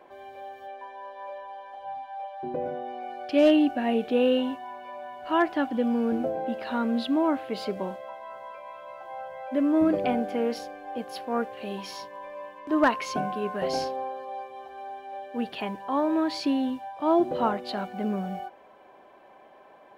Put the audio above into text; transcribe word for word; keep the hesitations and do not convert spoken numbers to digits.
Day by day, part of the moon becomes more visible. The moon enters its fourth phase, the waxing gibbous. We can almost see all parts of the moon.